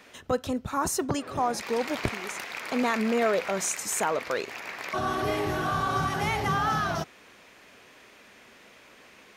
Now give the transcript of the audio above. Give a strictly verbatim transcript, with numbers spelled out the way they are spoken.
but can possibly cause global peace and that merit us to celebrate.